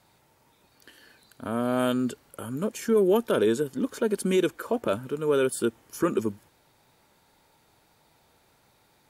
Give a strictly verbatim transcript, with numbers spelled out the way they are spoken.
And I'm not sure what that is. It looks like it's made of copper. I don't know whether it's the front of a